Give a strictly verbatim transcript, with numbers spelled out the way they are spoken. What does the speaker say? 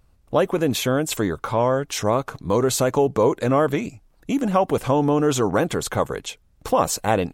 Like with insurance for your car, truck, motorcycle, boat, and R V. Even help with homeowners or renters coverage. Plus, add an